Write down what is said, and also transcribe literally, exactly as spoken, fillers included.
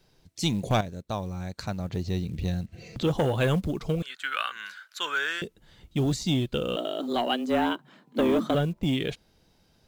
尽快的到来看到这些影片。最后我还想补充一句啊，作为游戏的老玩家，对于荷兰弟